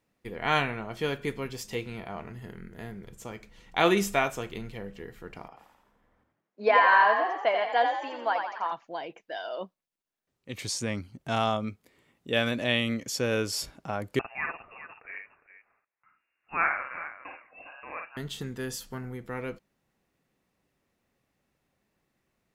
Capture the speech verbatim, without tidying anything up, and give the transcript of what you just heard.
either. I don't know. I feel like people are just taking it out on him, and it's like, at least that's like in character for Toph. Yeah, I was gonna say that does seem like Toph-like though. Interesting. Um, yeah, and then Aang says, uh, "Good." I mentioned this when we brought up